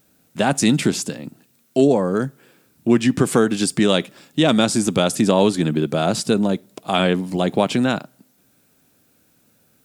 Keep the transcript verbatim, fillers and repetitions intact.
That's interesting. Or would you prefer to just be like, yeah, Messi's the best. He's always going to be the best. And like, I like watching that.